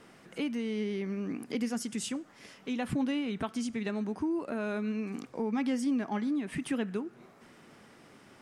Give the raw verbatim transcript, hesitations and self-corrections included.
et des, et des institutions. Et il a fondé, et il participe évidemment beaucoup, euh, au magazine en ligne Futur Hebdo,